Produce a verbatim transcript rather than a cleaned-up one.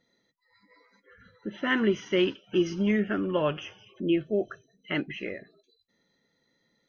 The family seat is Newham Lodge, near Hawke, Hampshire.